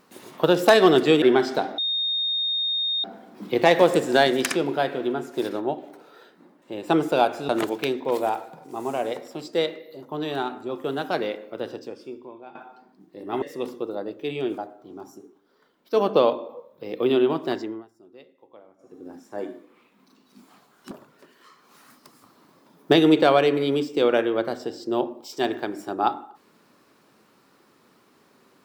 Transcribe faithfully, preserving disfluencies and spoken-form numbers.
今年最後のじゅうになりました。対抗節だいに週を迎えておりますけれども、寒さが続くのご健康が守られ、そしてこのような状況の中で私たちは信仰が守り過ごすことができるようになっています。一言お祈りを持って始めますので、心を合わせてください。恵みと憐れみに満ちておられる私たちの父なる神様、